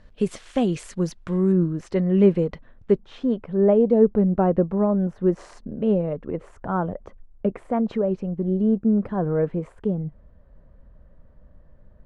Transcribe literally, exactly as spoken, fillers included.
His face was bruised and livid. The cheek laid open by the bronze was smeared with scarlet, accentuating the leaden color of his skin.